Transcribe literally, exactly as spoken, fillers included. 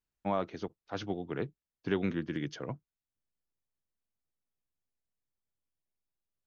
영화 계속 다시 보고 그래? 드래곤 길들이기처럼?